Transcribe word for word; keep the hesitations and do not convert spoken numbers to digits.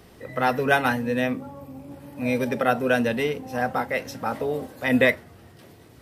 peraturan lah, intinya mengikuti peraturan. Jadi saya pakai sepatu pendek.